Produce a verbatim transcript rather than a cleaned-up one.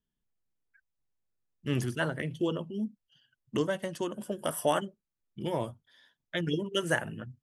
Ừ, thực ra là canh chua nó cũng, đối với canh chua nó cũng không quá khó đâu. Đúng rồi, anh nấu đơn giản mà.